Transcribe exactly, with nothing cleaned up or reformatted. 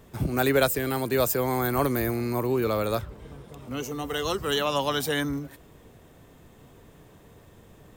Una liberación y una motivación enorme, un orgullo, la verdad. No es un hombre gol, pero lleva dos goles en...